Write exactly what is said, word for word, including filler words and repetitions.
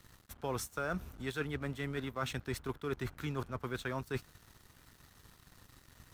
w Polsce, jeżeli nie będziemy mieli właśnie tej struktury tych klinów napowietrzających